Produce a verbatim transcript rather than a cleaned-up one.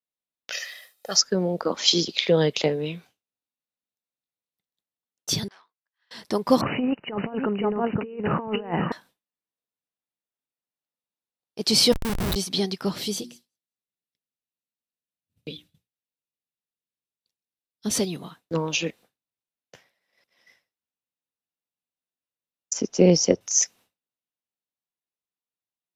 Parce que mon corps physique le réclamait. Tiens, ton corps physique, tu en parles comme tu en parles comme étrangère. Es-tu sûr qu'on s'agisse bien du corps physique? Oui. Enseigne-moi. Non, je... C'était cette